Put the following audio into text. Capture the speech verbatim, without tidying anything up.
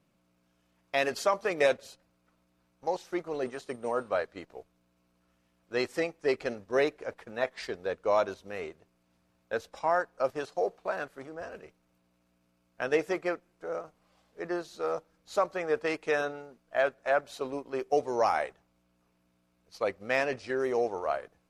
And it's something that's most frequently just ignored by people. They think they can break a connection that God has made as part of his whole plan for humanity. And they think it uh, it is uh, something that they can ad- absolutely override. It's like managerial override.